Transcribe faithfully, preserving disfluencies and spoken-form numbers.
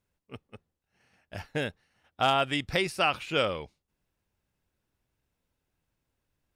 uh, the Pesach show.